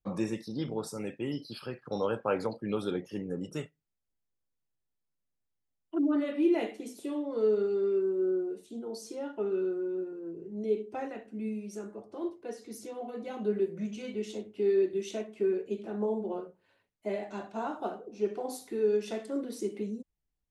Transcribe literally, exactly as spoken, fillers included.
déséquilibre au sein des pays qui ferait qu'on aurait par exemple une hausse de la criminalité? À mon avis, la question euh, financière euh, n'est pas la plus importante parce que si on regarde le budget de chaque, de chaque État membre euh, à part, je pense que chacun de ces pays